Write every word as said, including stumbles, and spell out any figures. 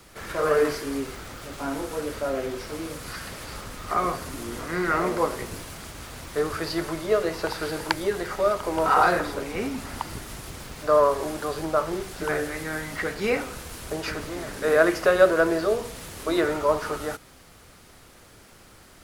خبری فرمود باید خبری شویی. Ah, non, non, pas. Et vous faisiez bouillir, ça se faisait bouillir des fois, comment ça se faisait? Oui. Dans, ou dans une marmite? Ben, une chaudière. Une chaudière. Et à l'extérieur de la maison? Oui, il y avait une grande chaudière.